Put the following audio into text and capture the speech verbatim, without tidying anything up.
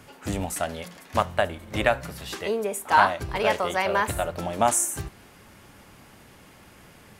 藤本さんにまったりリラックスしていいんですか、はい、ありがとうございます。答えていただけたらと思います。